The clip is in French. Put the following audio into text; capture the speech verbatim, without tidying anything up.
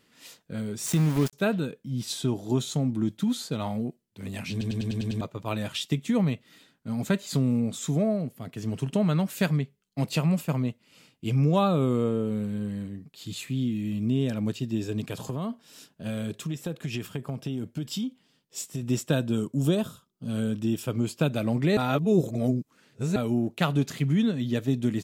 Euh, ces nouveaux stades, ils se ressemblent tous. Alors, de manière générale, on va pas parler architecture, mais euh, en fait, ils sont souvent, enfin quasiment tout le temps maintenant, fermés, entièrement fermés. Et moi, euh, qui suis né à la moitié des années quatre-vingts, euh, tous les stades que j'ai fréquentés euh, petits, c'était des stades ouverts, euh, des fameux stades à l'anglais. À Bourg, au quart de tribune, il y avait de l'espace.